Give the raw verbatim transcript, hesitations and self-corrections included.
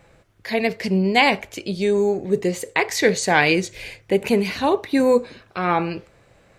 kind of connect you with this exercise that can help you um,